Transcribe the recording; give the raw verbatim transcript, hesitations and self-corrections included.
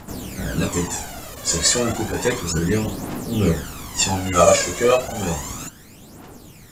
la tête. C'est que si on lui coupe la tête, ça veut dire on meurt. Si on lui arrache le cœur, on meurt.